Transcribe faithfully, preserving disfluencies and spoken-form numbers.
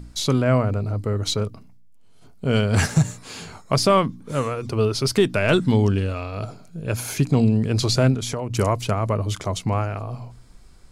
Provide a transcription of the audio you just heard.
så laver jeg den her burger selv. Øh, og så, du ved, så skete der alt muligt, og jeg fik nogle interessante, sjove jobs. Jeg arbejder hos Claus Meyer, og